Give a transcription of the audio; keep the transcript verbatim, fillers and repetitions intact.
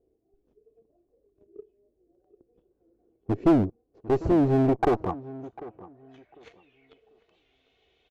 Афина, спроси у землекопа.